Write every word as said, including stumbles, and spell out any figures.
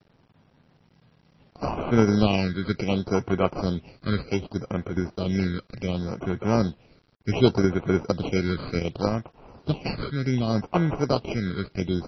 Design, diese ganze production unrestricted unproduced by me down to the run. The ship is a first episode is third part. The Fascinating Minds in production is produced